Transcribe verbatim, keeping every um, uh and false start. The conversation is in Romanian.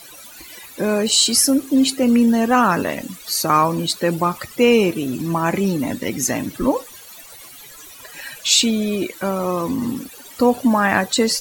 Și sunt niște minerale sau niște bacterii marine, de exemplu, și tocmai acest